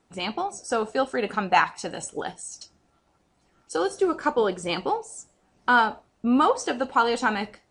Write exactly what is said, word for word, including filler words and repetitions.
examples, so feel free to come back to this list. So let's do a couple examples. Uh, most of the polyatomic